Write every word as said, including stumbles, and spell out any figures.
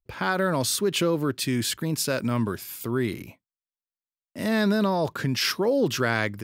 pattern, I'll switch over to screen set number three. And then I'll control drag